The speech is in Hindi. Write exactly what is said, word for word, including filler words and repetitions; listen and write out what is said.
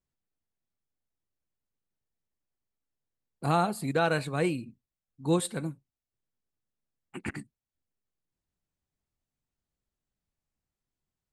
हाँ, सीधा रश भाई। गोश्त है ना।